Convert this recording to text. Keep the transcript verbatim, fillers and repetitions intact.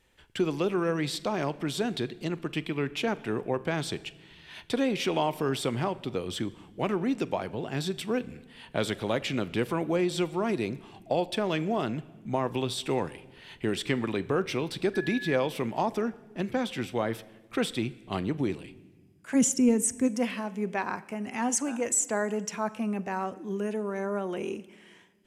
to the literary style presented in a particular chapter or passage. Today she'll offer some help to those who want to read the Bible as it's written, as a collection of different ways of writing, all telling one marvelous story. Here's Kimberly Burchell to get the details from author and pastor's wife, Christy Onyeabwile. Christy, it's good to have you back. And as we get started talking about literarily,